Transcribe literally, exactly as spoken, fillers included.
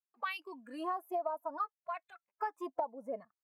तपाईँको गृह सेवासँग पटक्क चित्त बुझेन।